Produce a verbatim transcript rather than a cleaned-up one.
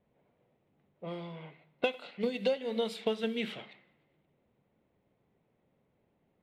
А, так, ну и далее у нас фаза мифа.